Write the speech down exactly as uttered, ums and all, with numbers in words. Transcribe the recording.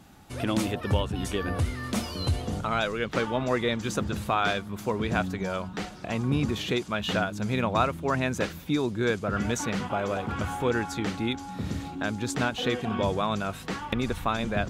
You can only hit the balls that you're given. All right, we're gonna play one more game, just up to five before we have to go. I need to shape my shots. I'm hitting a lot of forehands that feel good but are missing by like a foot or two deep. I'm just not shaping the ball well enough. I need to find that